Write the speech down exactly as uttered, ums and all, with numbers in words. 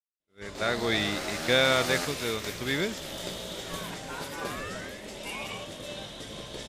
del lago y, y queda lejos de donde tú vives.